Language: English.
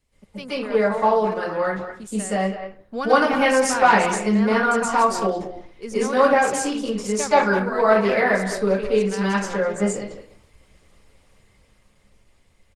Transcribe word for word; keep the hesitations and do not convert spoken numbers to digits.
I think we are followed, my lord, he said. One of Hanno's spies in Manon's household is no doubt seeking to discover who are the Arabs who have paid his master a visit.